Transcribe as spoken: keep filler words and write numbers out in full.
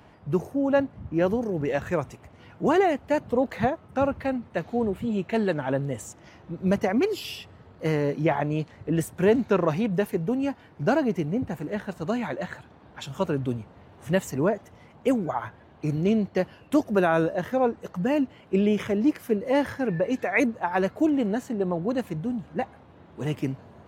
دخولا يضر بآخرتك، ولا تتركها تركا تكون فيه كلا على الناس. ما تعملش آه يعني السبرنت الرهيب ده في الدنيا درجة ان انت في الاخر تضيع الاخرة عشان خاطر الدنيا. في نفس الوقت اوعى ان انت تقبل على الاخرة الاقبال اللي يخليك في الاخر بقيت عبء على كل الناس اللي موجودة في الدنيا، لا، ولكن